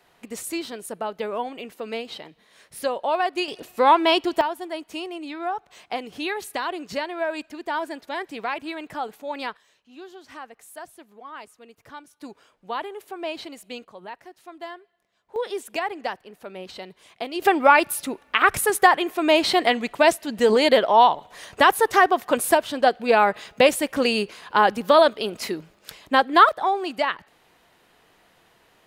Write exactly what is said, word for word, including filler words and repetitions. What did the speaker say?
decisions about their own information. So already from May two thousand eighteen in Europe, and here starting January two thousand twenty, right here in California, users have excessive rights when it comes to what information is being collected from them, who is getting that information, and even rights to access that information and request to delete it all. That's the type of conception that we are basically uh, developed into. Now, not only that,